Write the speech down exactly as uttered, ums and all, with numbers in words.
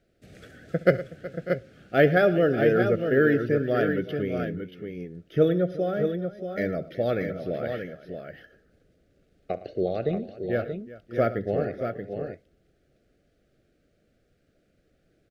I have learned I there's have a very there's thin, a line, very between thin line between killing a fly, killing a fly and applauding and a fly. Applauding a fly. Applauding? Applauding? Yeah. yeah. Clapping for it. Clapping for it.